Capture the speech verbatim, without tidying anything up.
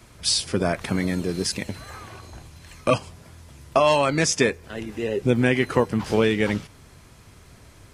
for that coming into this game. Oh, oh, I missed it. Oh, you did. The Megacorp employee getting